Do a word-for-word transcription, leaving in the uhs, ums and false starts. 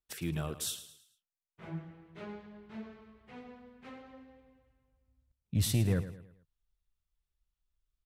a few notes. You see, they're